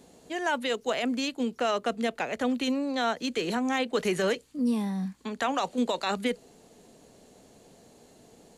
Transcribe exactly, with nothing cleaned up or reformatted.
Như là việc của em đi cũng cập nhật các cái thông tin uh, y tế hàng ngày của thế giới. Yeah. Trong đó cũng có cả Việt